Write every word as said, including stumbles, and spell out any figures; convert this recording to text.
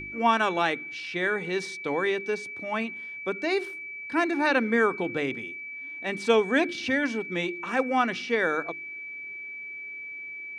want to like share his story at this point, but they've kind of had a miracle baby. And so Rick shares with me, I want to share.